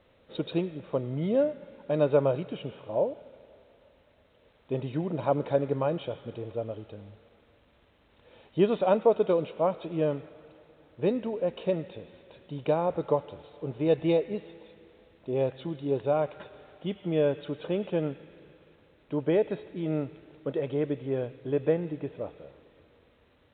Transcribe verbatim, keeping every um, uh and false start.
zu trinken von mir, einer samaritischen Frau? Denn die Juden haben keine Gemeinschaft mit den Samaritern. Jesus antwortete und sprach zu ihr: Wenn du erkenntest die Gabe Gottes und wer der ist, der zu dir sagt, gib mir zu trinken, du bätest ihn und er gäbe dir lebendiges Wasser.